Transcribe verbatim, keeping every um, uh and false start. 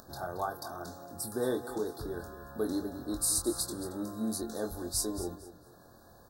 entire lifetime. It's very quick here, but it, it sticks to you and you use it every single